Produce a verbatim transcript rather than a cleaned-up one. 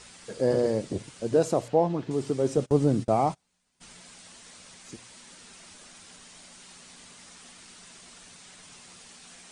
é, é dessa forma que você vai se aposentar.